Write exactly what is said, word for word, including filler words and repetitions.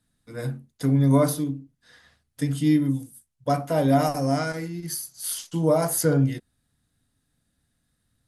né? Então o negócio tem que batalhar lá e suar sangue.